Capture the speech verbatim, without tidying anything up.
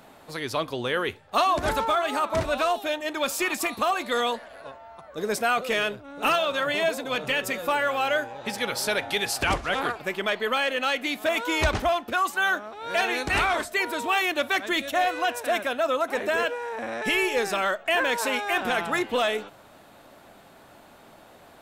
Looks like his Uncle Larry. Oh, there's a Barley Hop over the Dolphin into a Seat of Saint Pauli girl. Look at this now, Ken. Oh, there he is into a dancing firewater. He's gonna set a Guinness Stout record. I think you might be right. An I D fakie, a prone Pilsner. And he now steams his way into victory, Ken. Let's take another look at that. He is our M X C Impact Replay.